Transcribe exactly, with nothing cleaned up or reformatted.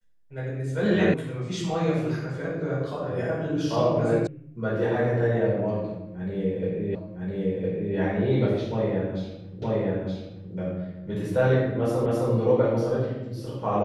انا بالنسبه لي اللي مفيش ميه في الحنفيات تخ- قبل الشرب اه، لازم. ما دي حاجة تانية برضه يعني. يعني يعني ايه مفيش مية؟ يعني اشرب مية يعني اشرب ده بتستهلك مثلا مثلا ربع المصاريف اللي بتصرف على